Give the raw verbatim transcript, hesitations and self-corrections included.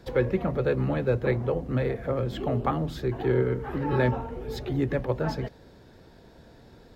municipalités qui ont peut-être moins d'attrait que d'autres, mais euh, ce qu'on pense, c'est que ce qui est important, c'est que